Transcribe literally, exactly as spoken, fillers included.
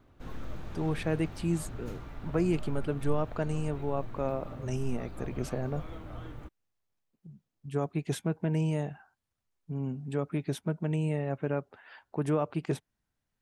तो वो शायद एक चीज़ वही है कि मतलब जो आपका नहीं है वो आपका नहीं है एक तरीके से, है ना। जो आपकी किस्मत में नहीं है। हम्म जो आपकी किस्मत में नहीं है, या फिर आप को जो आपकी किस्मत